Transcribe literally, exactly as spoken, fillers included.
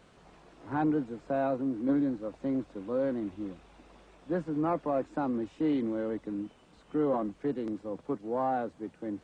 Hundreds of thousands, millions of things to learn in here. This is not like some machine where we can screw on fittings or put wires between